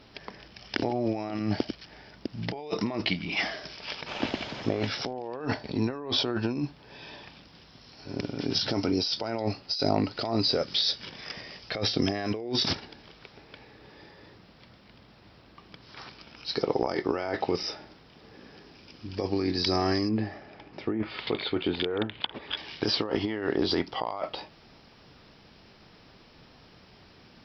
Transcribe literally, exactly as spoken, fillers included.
oh one Bullet Monkey, made for a neurosurgeon. Uh, this company is Spinal Sound Concepts. Custom handles. It's got a light rack with bubbly designed three foot switches there. This right here is a pot